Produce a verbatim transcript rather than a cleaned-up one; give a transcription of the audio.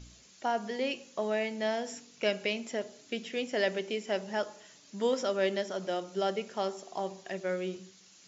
Public awareness campaigns have, featuring celebrities have helped boost awareness of the bloody cause of Avery.